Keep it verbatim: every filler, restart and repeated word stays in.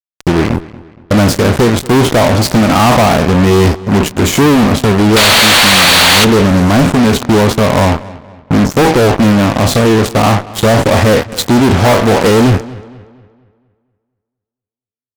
at man skal have fælles fodslag, og så skal man arbejde med motivation og så videre, med nogle mindfulness-kurser og nogle frugtordninger, og så ellers bare sørge for at have støttet et hold, hvor alle